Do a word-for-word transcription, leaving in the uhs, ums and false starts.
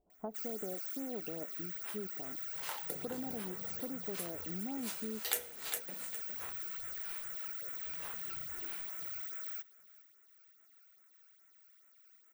発生でキーウでいっしゅうかん、これまでにトルコでにまんきゅうせん